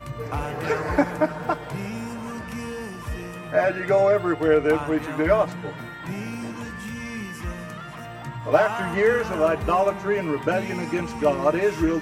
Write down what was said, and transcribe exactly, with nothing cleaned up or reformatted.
And you go everywhere then preaching the gospel. Well, after years of idolatry and rebellion against God, Israel